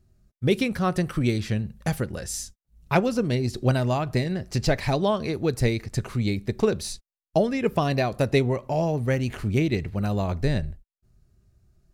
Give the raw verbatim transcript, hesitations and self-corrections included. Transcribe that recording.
Making content creation effortless. I was amazed when I logged in to check how long it would take to create the clips, only to find out that they were already created when I logged in.